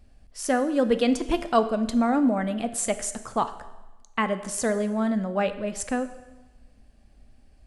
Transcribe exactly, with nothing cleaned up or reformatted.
So you'll begin to pick oakum tomorrow morning at six o'clock, added the surly one in the white waistcoat.